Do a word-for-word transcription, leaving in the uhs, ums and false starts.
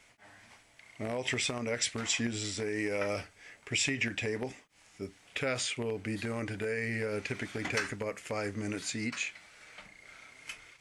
Uh, Ultrasound Experts uses a uh, procedure table. The tests we'll be doing today uh, typically take about five minutes each.